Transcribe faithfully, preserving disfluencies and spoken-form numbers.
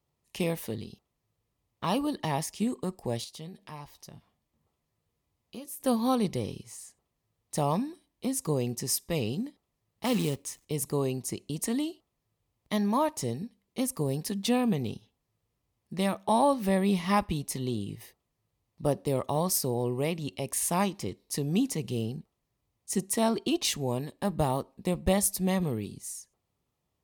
carefully. I will ask you a question after. It's the holidays. Tom is going to Spain, Elliot is going to Italy, and Martin is going to Germany. They're all very happy to leave, but they're also already excited to meet again to tell each one about their best memories.